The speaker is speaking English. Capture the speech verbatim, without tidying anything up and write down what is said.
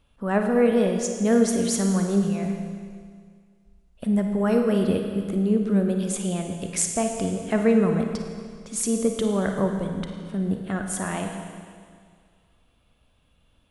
Whoever it is knows there's someone in here." And the boy waited with the new broom in his hand, expecting every moment to see the door opened from the outside.